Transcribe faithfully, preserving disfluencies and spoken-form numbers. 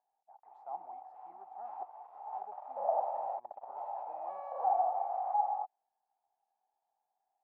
After some weeks, he returned, with a few more cents in his purse than when he started.